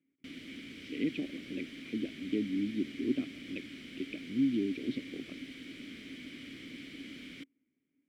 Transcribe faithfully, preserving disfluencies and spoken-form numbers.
寫作能力係人嘅語言表達能力嘅緊要組成部分。